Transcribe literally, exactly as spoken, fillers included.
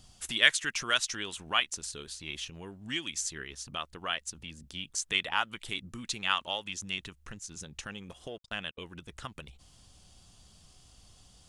If the Extraterrestrials Rights Association were really serious about the rights of these geeks, they'd advocate booting out all these native princes and turning the whole planet over to the company.